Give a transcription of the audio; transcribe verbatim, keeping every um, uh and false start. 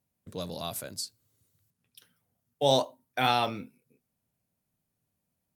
level offense? Well, um,